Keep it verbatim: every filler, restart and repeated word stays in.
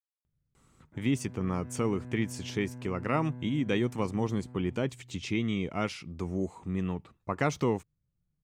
Весит она целых тридцать шесть килограмм и дает возможность полетать в течение аж двух минут. Пока что